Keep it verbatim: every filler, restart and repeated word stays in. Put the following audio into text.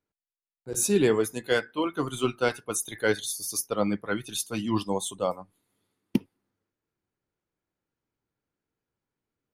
Насилие возникает только в результате подстрекательства со стороны правительства Южного Судана.